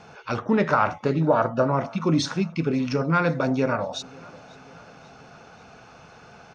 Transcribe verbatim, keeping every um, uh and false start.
Alcune carte riguardano articoli scritti per il giornale Bandiera Rossa.